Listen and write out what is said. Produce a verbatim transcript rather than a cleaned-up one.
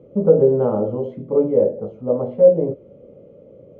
La punta del naso si proietta sulla mascella inferiore